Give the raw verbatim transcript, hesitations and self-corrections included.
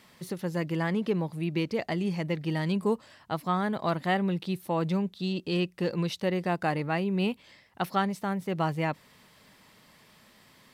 यूसुफ रज़ा गिलानी के मुग़वी बेटे अली हैदर गिलानी को अफ़गान और गैर मुल्की फ़ौजों की एक मुश्तरका कार्रवाई में अफ़गानिस्तान से बाज़ियाब